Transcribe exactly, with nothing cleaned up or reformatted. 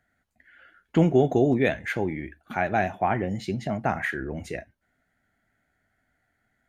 中国国务院授予海外华人形象大使荣衔。